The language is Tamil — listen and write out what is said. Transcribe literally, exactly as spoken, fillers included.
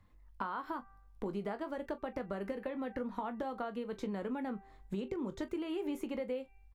ஆஹா, புதிதாக வறுக்கப்பட்ட பர்கர்கள் மற்றும் ஹாட் டாக் ஆகியவற்றின் நறுமணம் வீட்டு முற்றத்திலேயே வீசுகிறதே.